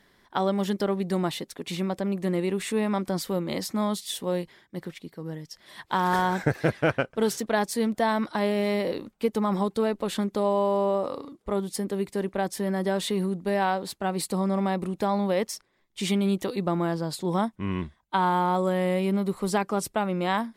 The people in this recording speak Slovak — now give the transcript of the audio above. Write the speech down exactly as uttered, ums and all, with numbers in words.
ale môžem to robiť doma všetko. Čiže ma tam nikto nevyrušuje, mám tam svoju miestnosť, svoj mekočký koberec. A proste pracujem tam a je, keď to mám hotové, pošlem to producentovi, ktorý pracuje na ďalšej hudbe a spraví z toho normálne brutálnu vec. Čiže není to iba moja zásluha. Mm. Ale jednoducho základ spravím ja,